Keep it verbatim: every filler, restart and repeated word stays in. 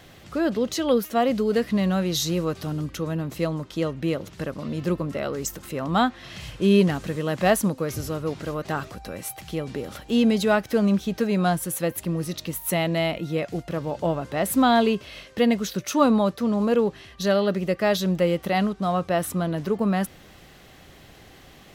koja je odlučila u stvari da udahne novi život onom čuvenom filmu Kill Bill, prvom i drugom delu istog filma, i napravila je pesmu koja se zove upravo tako, to jest Kill Bill. I među aktuelnim hitovima sa svetske muzičke scene je upravo ova pesma, ali pre nego što čujemo tu numeru, želela bih da kažem da je trenutno ova pesma na drugom mestu